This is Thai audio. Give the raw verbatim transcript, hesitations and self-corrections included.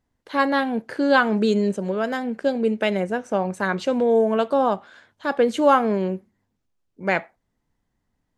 ถ้านั่งเครื่องบินสมมุติว่านั่งเครื่องบินไปไหนสักสองสามชั่วโมงแล้วก็ถ้าเป็นช่วงแบบ